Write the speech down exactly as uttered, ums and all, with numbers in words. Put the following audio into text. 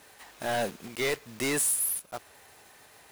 uh, get this